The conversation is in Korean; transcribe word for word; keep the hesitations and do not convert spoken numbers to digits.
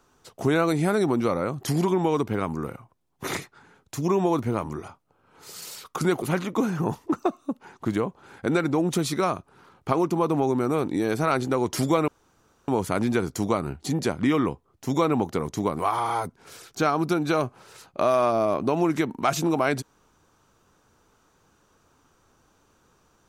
고양이는 희한한 게 뭔 줄 알아요? 두 그릇을 먹어도 배가 안 불러요. 두 그릇 먹어도 배가 안 불러. 근데 살찔 거예요. 그죠? 옛날에 노홍철 씨가 방울토마토 먹으면은, 예, 살 안 찐다고 두 관을 먹었어. 안 진짜서 두 관을. 진짜, 리얼로. 두 관을 먹더라고, 두 관. 와. 자, 아무튼, 저, 아, 너무 이렇게 맛있는 거 많이 드...